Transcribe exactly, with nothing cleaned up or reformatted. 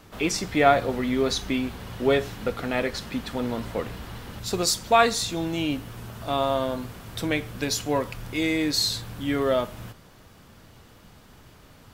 A C P I over U S B with the Connetix P twenty-one forty. So the splice you'll need um, to make this work is your uh,